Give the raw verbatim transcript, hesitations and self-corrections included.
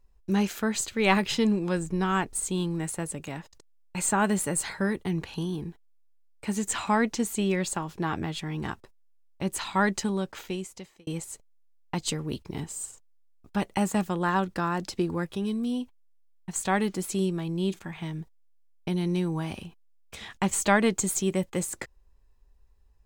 My first reaction was not seeing this as a gift. I saw this as hurt and pain, because it's hard to see yourself not measuring up. It's hard to look face to face at your weakness. But as I've allowed God to be working in me, I've started to see my need for Him in a new way. I've started to see that this